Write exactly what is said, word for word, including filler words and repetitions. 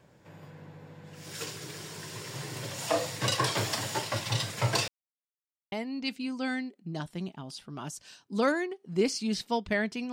And if you learn nothing else from us, learn this useful parenting